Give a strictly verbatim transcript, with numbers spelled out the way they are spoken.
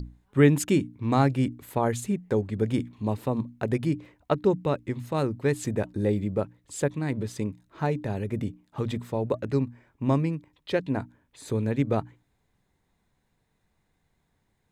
ꯄ꯭ꯔꯤꯟꯁꯀꯤ ꯃꯥꯒꯤ ꯐꯥꯔꯁꯤ ꯇꯧꯒꯤꯕꯒꯤ ꯃꯐꯝ ꯑꯗꯒꯤ ꯑꯇꯣꯞꯄ ꯏꯝꯐꯥꯜ ꯋꯦꯁꯠꯁꯤꯗ ꯂꯩꯔꯤꯕ ꯁꯛꯅꯥꯏꯕꯁꯤꯡ ꯍꯥꯏꯇꯥꯔꯒꯗꯤ ꯍꯧꯖꯤꯛ ꯐꯥꯎꯕ ꯑꯗꯨꯝ ꯃꯃꯤꯡ ꯆꯠꯅ ꯁꯣꯟꯅꯔꯤꯕ